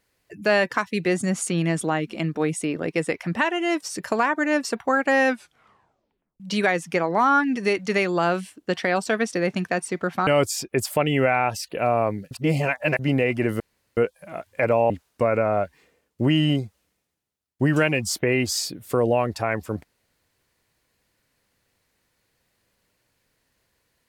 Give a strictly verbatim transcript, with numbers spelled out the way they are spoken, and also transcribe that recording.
the coffee business scene is like in Boise? Like, is it competitive, collaborative, supportive? Do you guys get along? Do they do they love the trail service? Do they think that's super fun? No, it's it's funny you ask. Um, and I'd be negative at all, but uh, we we rented space for a long time from